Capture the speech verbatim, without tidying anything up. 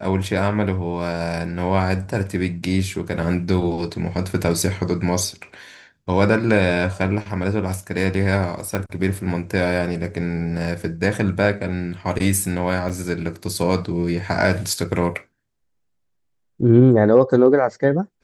أول شيء عمله هو إن هو عاد ترتيب الجيش، وكان عنده طموحات في توسيع حدود مصر. هو ده اللي خلى حملاته العسكرية ليها أثر كبير في المنطقة يعني. لكن في الداخل بقى كان حريص إن هو يعزز الاقتصاد ويحقق الاستقرار. امم يعني هو كان راجل عسكري بقى.